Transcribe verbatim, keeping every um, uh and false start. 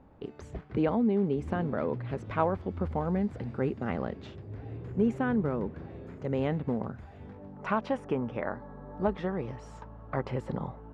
The all-new Nissan Rogue has powerful performance and great mileage. Nissan Rogue. Demand more. Tatcha Skincare. Luxurious. Artisanal.